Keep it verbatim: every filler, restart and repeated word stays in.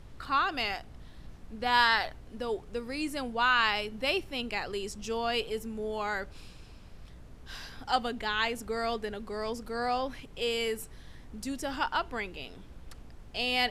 comment that the the reason why they think, at least, Joy is more of a guy's girl than a girl's girl is due to her upbringing. And